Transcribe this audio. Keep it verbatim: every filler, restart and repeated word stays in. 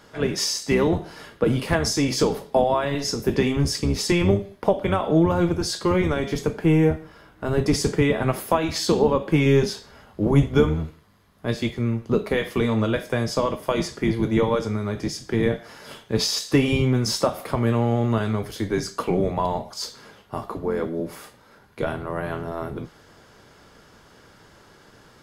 It's still, but you can see sort of eyes of the demons. Can you see them all popping up all over the screen? They just appear and they disappear, and a face sort of appears with them. As you can look carefully on the left hand side, a face appears with the eyes and then they disappear. There's steam and stuff coming on, and obviously there's claw marks like a werewolf going around uh, them.